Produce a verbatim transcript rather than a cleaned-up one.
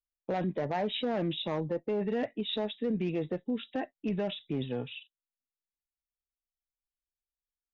Planta baixa amb sòl de pedra i sostre amb bigues de fusta i dos pisos.